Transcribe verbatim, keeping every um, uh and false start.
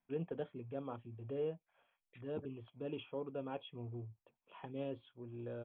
انت داخل الجامعة في البداية، ده بالنسبة لي الشعور ده ما عادش موجود. الحماس